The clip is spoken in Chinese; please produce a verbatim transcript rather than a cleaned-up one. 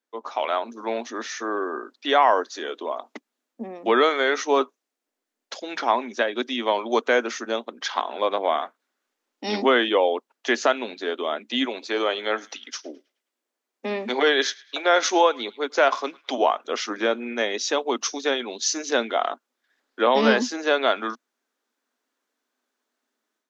考量之中是是第二阶段。嗯，我认为说，通常你在一个地方如果待的时间很长了的话，嗯、你会有这三种阶段。第一种阶段应该是抵触。嗯，你会应该说你会在很短的时间内先会出现一种新鲜感，然后在新鲜感之中。嗯